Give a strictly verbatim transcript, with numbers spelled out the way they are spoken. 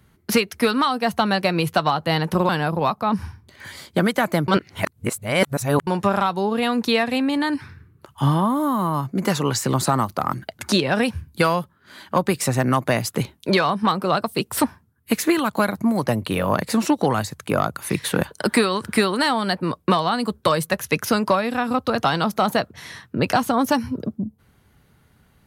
sitten kyllä mä oikeastaan melkein mistä vaan teen, että ruoan ruokaa. Ja mitä te hetkistä? Mun bravuuri on kieriminen. Aa, mitä sulle silloin sanotaan? Kieri. Joo. Opitko sä sen nopeasti? Joo, mä oon kyllä aika fiksu. Eikö villakoirat muutenkin ole? Eikö sun sukulaisetkin ole aika fiksuja? Kyllä, kyllä ne on, että me ollaan niinku toisteksi fiksuin koirarotu, että ainoastaan se, mikä se on se